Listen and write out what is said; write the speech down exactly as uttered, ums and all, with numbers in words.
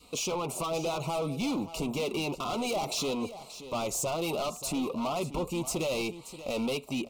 the show and find out how you can get in on the action by signing up to MyBookie today and make the